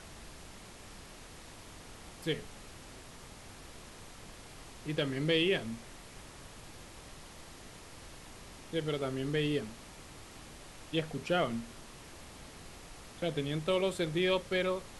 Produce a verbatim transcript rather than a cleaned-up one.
Sí. Y también veían. Sí, pero también veían. Y escuchaban. O sea, tenían todos los sentidos, pero